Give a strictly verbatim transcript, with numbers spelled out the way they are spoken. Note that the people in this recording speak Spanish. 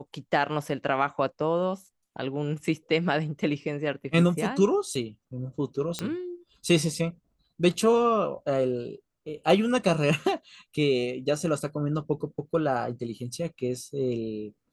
quitarnos el trabajo a todos, algún sistema de inteligencia artificial. En un futuro sí, en un futuro sí. Mm. Sí, sí, sí. De hecho, el, eh, hay una carrera que ya se lo está comiendo poco a poco la inteligencia, que es el